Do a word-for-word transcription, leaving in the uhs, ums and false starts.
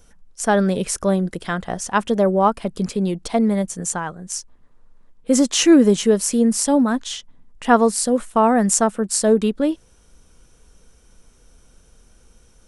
suddenly exclaimed the Countess, after their walk had continued ten minutes in silence. "Is it true that you have seen so much, traveled so far, and suffered so deeply?"